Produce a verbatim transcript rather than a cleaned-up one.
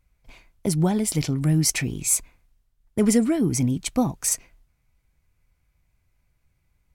as well as little rose trees. There was a rose in each box.